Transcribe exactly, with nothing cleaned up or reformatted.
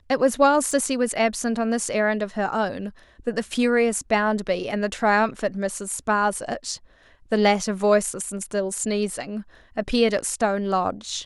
It was while Sissy was absent on this errand of her own that the furious Bounderby and the triumphant Missus Sparsit, the latter voiceless and still sneezing, appeared at Stone Lodge.